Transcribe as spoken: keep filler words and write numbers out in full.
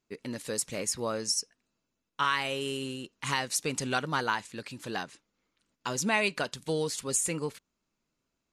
in the first place was I have spent a lot of my life looking for love. I was married, got divorced, was single